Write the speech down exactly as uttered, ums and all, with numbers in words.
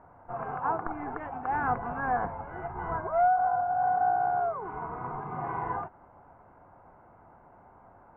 I don't think he's getting down from there. Woo!